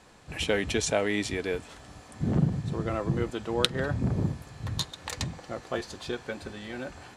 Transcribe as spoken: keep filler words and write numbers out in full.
I'll show you just how easy it is. So we're going to remove the door here. I'm going to place the chip into the unit.